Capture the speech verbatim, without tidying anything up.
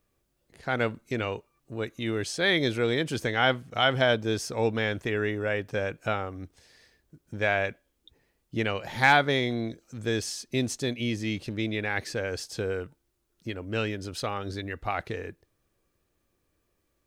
kind of, you know, what you were saying is really interesting. I've, I've had this old man theory, right? That, um, that, you know, having this instant, easy, convenient access to, you know, millions of songs in your pocket